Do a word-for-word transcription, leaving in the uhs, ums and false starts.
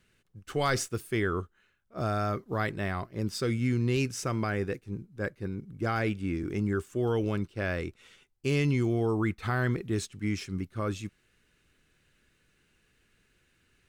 twice the fear uh, right now. And so you need somebody that can, that can guide you in your four oh one k, in your retirement distribution, because you